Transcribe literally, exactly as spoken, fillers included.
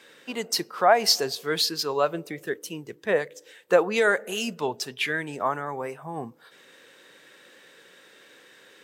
to Christ, as verses eleven through thirteen depict, that we are able to journey on our way home.